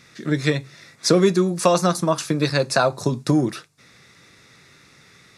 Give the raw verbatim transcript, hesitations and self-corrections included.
wirklich, so wie du Fasnacht machst, finde ich, hat es auch Kultur.